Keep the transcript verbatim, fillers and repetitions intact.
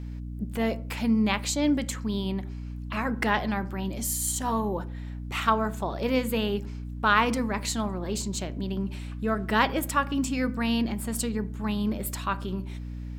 The connection between our gut and our brain is so powerful. It is a bi-directional relationship, meaning your gut is talking to your brain, and sister, your brain is talking